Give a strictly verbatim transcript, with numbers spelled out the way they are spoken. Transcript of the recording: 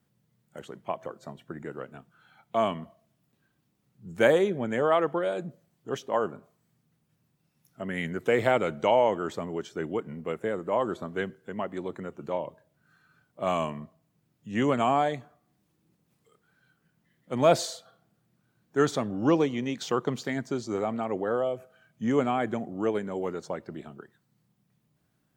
Actually, Pop-Tart sounds pretty good right now. Um, they, when they're out of bread, they're starving. I mean, if they had a dog or something, which they wouldn't, but if they had a dog or something, they, they might be looking at the dog. Um, you and I, unless there's some really unique circumstances that I'm not aware of, you and I don't really know what it's like to be hungry.